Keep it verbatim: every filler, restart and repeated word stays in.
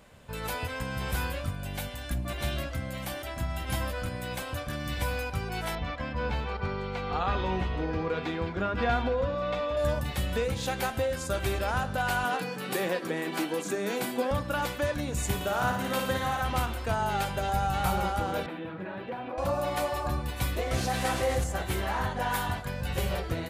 A loucura de um grande amor deixa a cabeça virada. De repente você encontra a felicidade, não tem hora marcada. A loucura de um grande amor deixa a cabeça virada. De repente